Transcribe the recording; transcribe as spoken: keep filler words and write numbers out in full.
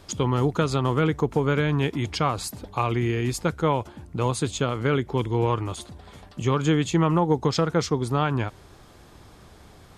što mu je ukazano veliko poverenje i čast, ali je istakao da osjeća veliku odgovornost. Đorđević ima mnogo košarkaškog znanja,